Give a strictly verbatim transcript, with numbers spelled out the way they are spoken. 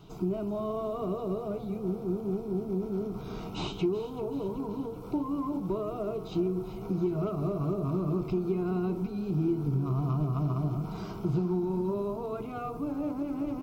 Не маю, що побачив, як я бідна, з горя